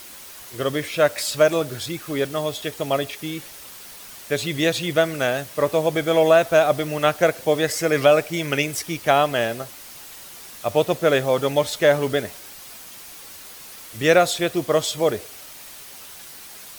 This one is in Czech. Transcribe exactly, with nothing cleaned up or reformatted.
Kdo by však svedl k hříchu jednoho z těchto maličkých, kteří věří ve mne, pro toho by bylo lépe, aby mu na krk pověsili velký mlýnský kámen a potopili ho do mořské hlubiny. Věra světu pro svody.